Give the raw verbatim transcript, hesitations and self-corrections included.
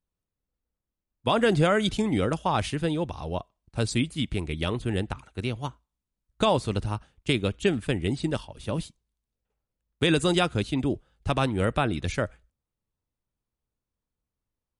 王占全一听女儿的话十分有把握，他随即便给杨村人打了个电话，告诉了他这个振奋人心的好消息。为了增加可信度，他把女儿办理的事儿